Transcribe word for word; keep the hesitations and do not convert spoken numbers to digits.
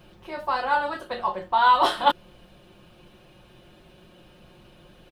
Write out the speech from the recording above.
เคฟาร่าแล้วมันจะเป็นออกเป็นป้าวะ